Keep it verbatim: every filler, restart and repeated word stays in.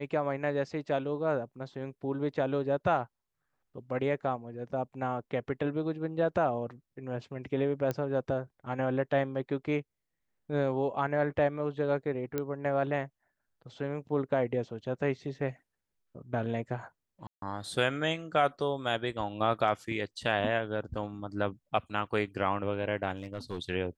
ये क्या, महीना जैसे ही चालू होगा अपना स्विमिंग पूल भी चालू हो जाता, तो बढ़िया काम हो जाता, अपना कैपिटल भी कुछ बन जाता और इन्वेस्टमेंट के लिए भी पैसा हो जाता आने वाले टाइम में, क्योंकि अ, वो आने वाले टाइम में उस जगह के रेट भी बढ़ने वाले हैं। तो स्विमिंग पूल का आइडिया सोचा था इसी से डालने का। हाँ, स्विमिंग का तो मैं भी कहूँगा काफी अच्छा है, अगर तुम मतलब अपना कोई ग्राउंड वगैरह डालने का सोच रहे हो